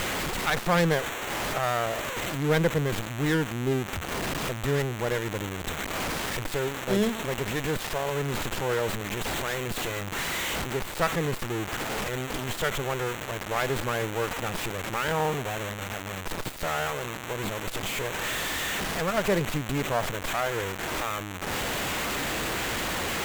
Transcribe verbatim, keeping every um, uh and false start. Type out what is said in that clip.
I find that uh, you end up in this weird loop of doing what everybody is doing. And so, like, mm-hmm. like if you're just following these tutorials and you're just playing this game, you get stuck in this loop, and you start to wonder, like, why does my work not feel like my own? Why do I not have my own style? And what is all this other shit? And without getting too deep off in a tirade, um,